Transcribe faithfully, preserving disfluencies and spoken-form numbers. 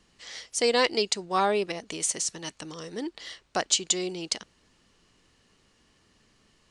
So you don't need to worry about the assessment at the moment, but you do need to